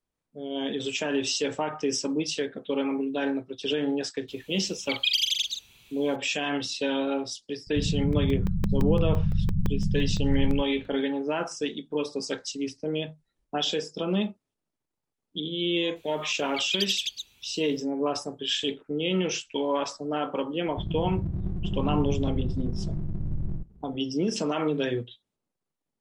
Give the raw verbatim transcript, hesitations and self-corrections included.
изучали все факты и события, которые наблюдали на протяжении нескольких месяцев. Мы общаемся с представителями многих заводов, с представителями многих организаций и просто с активистами нашей страны. И пообщавшись, все единогласно пришли к мнению, что основная проблема в том, что нам нужно объединиться. Объединиться нам не дают.